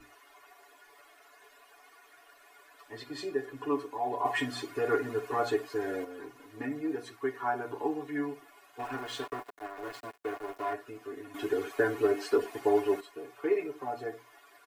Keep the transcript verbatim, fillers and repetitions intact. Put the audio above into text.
As you can see, that concludes all the options that are in the project uh, menu. That's a quick high-level overview. We'll have a separate uh, lesson that will dive deeper into those templates, those proposals, the creating a project.